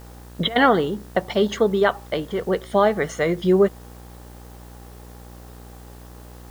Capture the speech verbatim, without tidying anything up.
Generally, a page will be updated with five or so viewers.